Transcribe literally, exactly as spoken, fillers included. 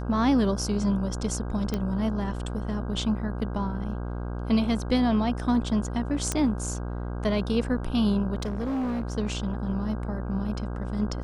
My little Susan was disappointed when I left without wishing her goodbye, and it has been on my conscience ever since that I gave her pain which a little more exertion on my part might have prevented.